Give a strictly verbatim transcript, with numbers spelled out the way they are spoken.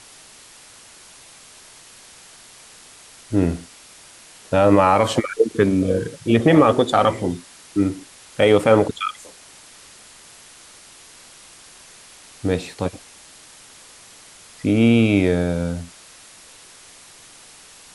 مم. انا ما اعرفش معلومه ال- الاثنين ما كنتش اعرفهم. مم. ايوه فعلا ما كنتش اعرف. ماشي طيب. في آه،